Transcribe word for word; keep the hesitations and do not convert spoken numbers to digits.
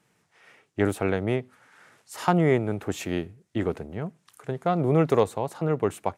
예루살렘이 산 위에 있는 도시이거든요. 그러니까 눈을 들어서 산을 볼 수밖에